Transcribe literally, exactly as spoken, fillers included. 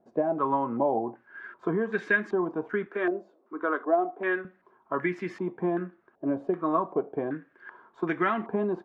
standalone mode. So here's the sensor with the three pins. We've got a ground pin, our V C C pin, and a signal output pin. So the ground pin is